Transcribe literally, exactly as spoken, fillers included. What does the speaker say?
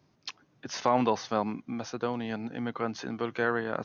Its founders were Macedonian immigrants in Bulgaria.